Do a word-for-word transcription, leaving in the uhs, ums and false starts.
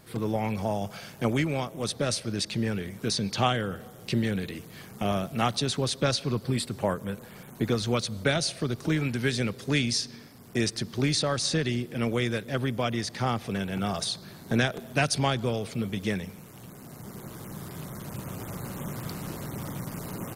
for the long haul, and we want what's best for this community, this entire community, uh, not just what's best for the police department, because what's best for the Cleveland Division of Police is to police our city in a way that everybody is confident in us. And that, that's my goal from the beginning.